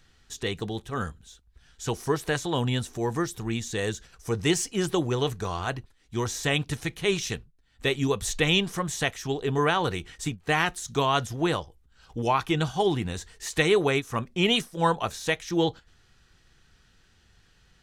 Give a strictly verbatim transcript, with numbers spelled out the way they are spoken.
unmistakable terms. So First Thessalonians four verse three says, "For this is the will of God, your sanctification, that you abstain from sexual immorality." See, that's God's will. Walk in holiness. Stay away from any form of sexual